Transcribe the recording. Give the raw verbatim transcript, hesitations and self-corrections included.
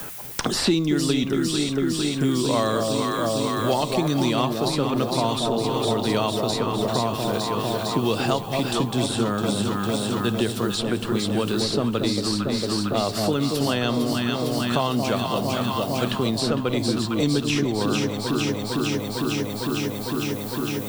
senior leaders who are walking in the office of an apostle or the office of a prophet, who will help you to discern the difference between what is somebody's uh, flim-flam con job, between somebody who's immature